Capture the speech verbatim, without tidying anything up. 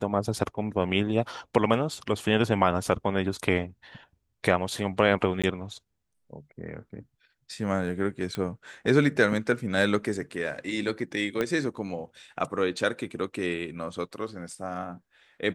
poquito más a estar con mi familia, por lo menos los fines de semana, estar con ellos que quedamos siempre en reunirnos. Ok, ok. Sí, mano, yo creo que eso, eso literalmente al final es lo que se queda. Y lo que te digo es eso, como aprovechar que creo que nosotros en esta